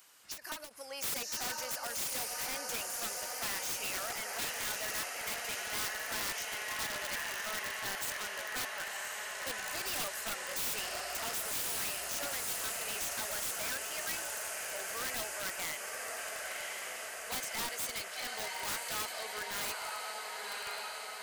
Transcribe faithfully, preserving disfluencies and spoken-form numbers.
Chicago police say charges are still pending from the crash here, and right now they're not connecting that crash and catalytic converter that's on the record. The video from the scene tells the story insurance companies tell us they're hearing over and over again. West Addison and Kimball blocked off overnight.